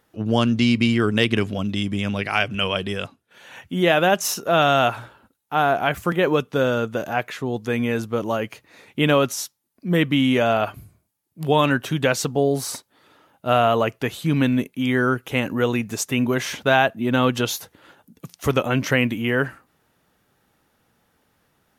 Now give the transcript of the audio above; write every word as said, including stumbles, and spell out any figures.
one D B or negative one D B. I'm like, I have no idea. Yeah, that's uh, I, I forget what the the actual thing is, but like, you know, it's maybe uh, one or two decibels. Uh, like the human ear can't really distinguish that, you know, just for the untrained ear.